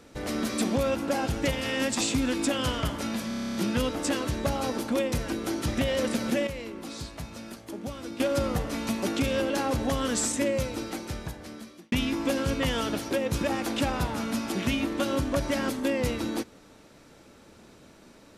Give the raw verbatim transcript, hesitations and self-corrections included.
To work back then, you should have done. No time for regret. There's a place I wanna go, a girl I wanna see. Leave them in a big black car, leave them without me.